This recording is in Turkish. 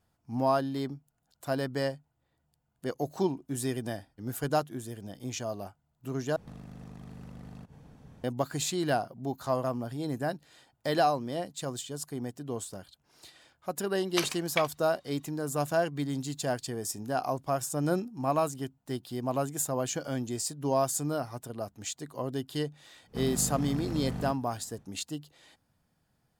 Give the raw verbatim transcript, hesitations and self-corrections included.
muallim, talebe ve okul üzerine, müfredat üzerine inşallah duracağız. Bakışıyla bu kavramları yeniden ele almaya çalışacağız kıymetli dostlar. Hatırlayın, geçtiğimiz hafta eğitimde zafer bilinci çerçevesinde Alparslan'ın Malazgirt'teki Malazgirt Savaşı öncesi duasını hatırlatmıştık. Oradaki e, samimi niyetten bahsetmiştik.